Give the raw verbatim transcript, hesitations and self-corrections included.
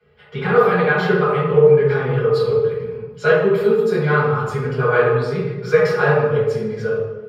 Die kann auf eine ganz schön beeindruckende Karriere zurückblicken. Seit gut fünfzehn Jahren macht sie mittlerweile Musik, sechs Alben bringt sie in dieser